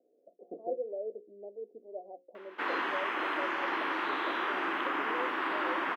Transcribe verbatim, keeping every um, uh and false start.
high to low, the number of people that have pendants.